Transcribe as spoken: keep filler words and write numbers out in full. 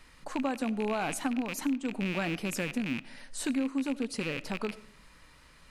쿠바 정부와 상호 상주 공관 개설 등 수교 후속 조치를 적극